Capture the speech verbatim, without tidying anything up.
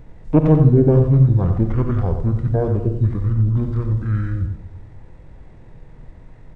ก็ถ้าหนูบ้านเพื่อนอยู่ไหนก็แค่ไปหาเพื่อนที่บ้านแล้วก็คุยกันให้รู้เรื่องแค่นั้นเอง